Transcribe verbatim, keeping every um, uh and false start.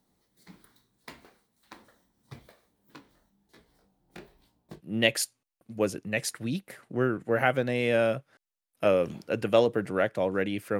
next was it next week? We're we're having a uh, a, a developer direct already from